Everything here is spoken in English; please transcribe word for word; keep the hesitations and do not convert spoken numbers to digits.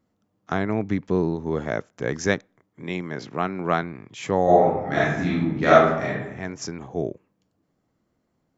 I know people who have the exact name as Run Run Shaw, Matthew Yap, and Hanson Ho.